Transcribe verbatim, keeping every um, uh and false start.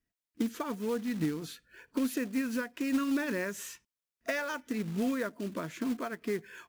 em favor de Deus, concedidos a quem não merece. Ela atribui a compaixão para que